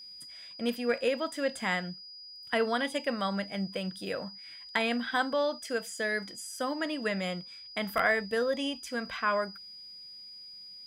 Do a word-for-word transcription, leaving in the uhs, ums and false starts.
And if you were able to attend, I want to take a moment and thank you. I am humbled to have served so many women and for our ability to empower